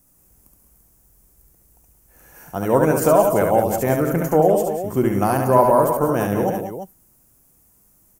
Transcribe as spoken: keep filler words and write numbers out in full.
On the organ itself, we have all the standard controls, including nine drawbars per manual.